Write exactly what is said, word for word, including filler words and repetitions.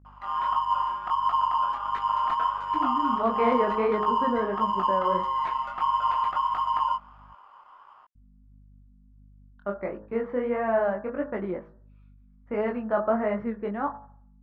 Ok, ok, entonces lo de la computadora. Ok, ¿qué sería, qué preferías? ¿Ser incapaz de decir que no